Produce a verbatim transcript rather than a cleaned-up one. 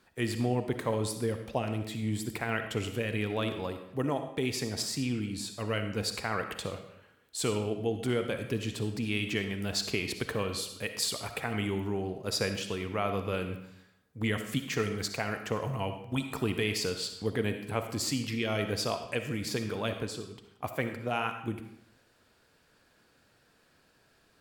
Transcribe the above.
is more because they're planning to use the characters very lightly. We're not basing a series around this character, so we'll do a bit of digital de-aging in this case because it's a cameo role, essentially, rather than we are featuring this character on a weekly basis. We're going to have to C G I this up every single episode. I think that would